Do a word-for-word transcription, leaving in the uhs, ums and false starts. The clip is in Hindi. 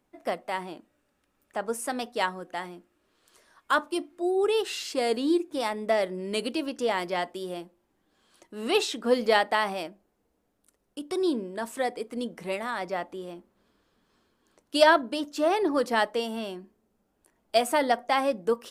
करता है, तब उस समय क्या होता है, आपके पूरे शरीर के अंदर नेगेटिविटी आ जाती है, विष घुल जाता है, इतनी नफरत, इतनी घृणा आ जाती है कि आप बेचैन हो जाते हैं। ऐसा लगता है दुख